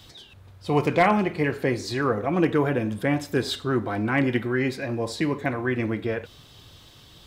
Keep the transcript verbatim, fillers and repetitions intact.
So with the dial indicator phase zeroed, I'm going to go ahead and advance this screw by ninety degrees and we'll see what kind of reading we get.